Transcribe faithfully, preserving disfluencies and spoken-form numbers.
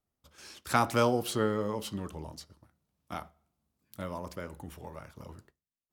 Het gaat wel op z'n op z'n Noord-Holland, zeg maar. Nou, daar hebben we alle twee wel comfort bij, geloof ik.